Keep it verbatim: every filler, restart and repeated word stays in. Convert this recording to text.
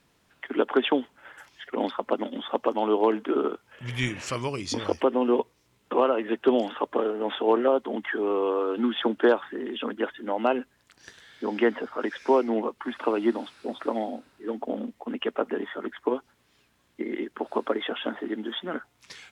que de la pression. Parce que là, on sera pas dans, on sera pas dans le rôle de... Du favori, c'est on vrai. Sera pas dans le... Voilà, exactement. On sera pas dans ce rôle-là. Donc, euh, nous, si on perd, c'est, j'ai envie de dire, c'est normal. Si on gagne, ça sera l'exploit. Nous, on va plus travailler dans ce sens-là, en disant qu'on, qu'on est capable d'aller faire l'exploit. Et pourquoi pas aller chercher un seizième de finale.